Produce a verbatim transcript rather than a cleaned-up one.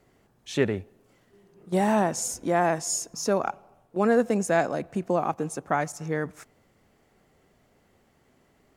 shitty. Yes, yes. So one of the things that like people are often surprised to hear